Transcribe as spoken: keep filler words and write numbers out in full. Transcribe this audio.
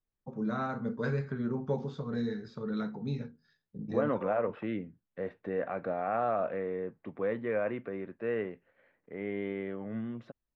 popular? ¿Me puedes describir un poco sobre, sobre la comida? Bueno, Entiendo. claro, sí. Este, acá eh, tú puedes llegar y pedirte eh, un